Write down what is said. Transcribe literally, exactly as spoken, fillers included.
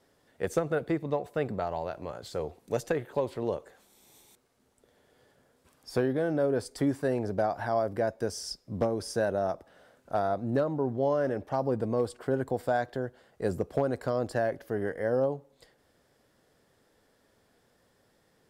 It's something that people don't think about all that much, so let's take a closer look. So you're going to notice two things about how I've got this bow set up. Uh, number one, and probably the most critical factor, is the point of contact for your arrow.